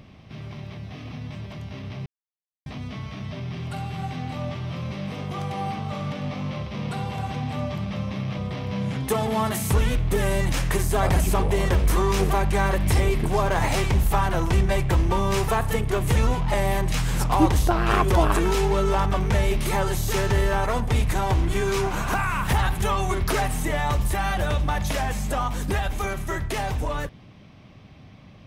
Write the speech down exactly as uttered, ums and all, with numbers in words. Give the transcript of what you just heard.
Don't wanna sleep in, cause I got something to prove. I gotta take what I hate and finally make a move. I think of you and all the shit you don't do. Well, I'ma make hella sure that I don't become you. I have no regrets, yeah, I'll tie up my chest. I'll never forget what